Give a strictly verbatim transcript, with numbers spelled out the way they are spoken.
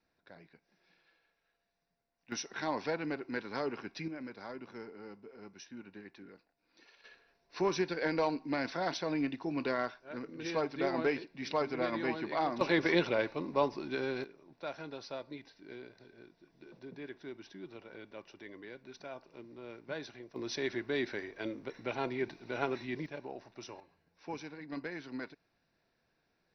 kijken. Dus gaan we verder met, met het huidige team en met de huidige uh, bestuurder-directeur. Voorzitter, en dan mijn vraagstellingen die komen daar, ja, meneer, die sluiten daar een beetje, die sluiten daar een beetje op aan. Ik wil toch even ingrijpen, want uh, op de agenda staat niet uh, de, de directeur-bestuurder uh, dat soort dingen meer. Er staat een uh, wijziging van de C V B V en we, we, gaan hier, we gaan het hier niet hebben over personen. Voorzitter, ik ben bezig met...